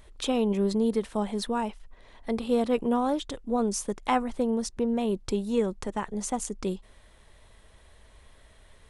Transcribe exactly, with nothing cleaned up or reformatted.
Change was needed for his wife, and he had acknowledged at once that everything must be made to yield to that necessity.